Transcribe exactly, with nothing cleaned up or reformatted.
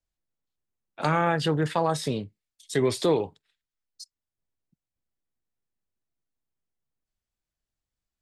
Ah, já ouvi falar assim. Você gostou?